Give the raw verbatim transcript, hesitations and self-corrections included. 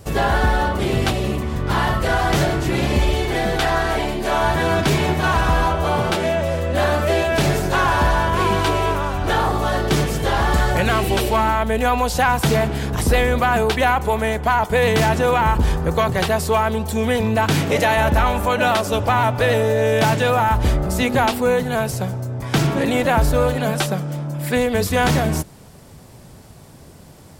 Me almost shasye I say me buy obi apo me pape ajewa me ko kete so am to minda e jaya town for the so pape ajewa sika fwe jinasa me need a so jinasa feel me so dance